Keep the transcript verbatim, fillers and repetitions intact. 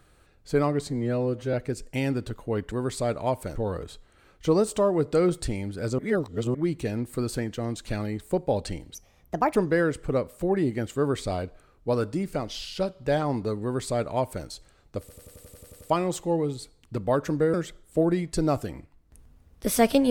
Saint Augustine Yellow Jackets, and the Tucoy Riverside Offense Toros. So let's start with those teams as a weekend for the Saint Johns County football teams. The Bartram Bears put up forty against Riverside, while the D-Founts shut down the Riverside offense. The f- final score was the Bartram Bears forty to nothing. The second